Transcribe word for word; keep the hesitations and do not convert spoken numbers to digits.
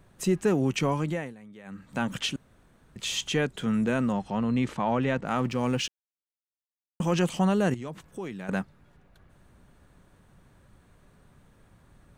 Teta o'chog'iga aylangan. Tanqidchilar aytishicha, tunda noqonuniy faoliyat avj olishi, hojatxonalar yopib qo'yiladi.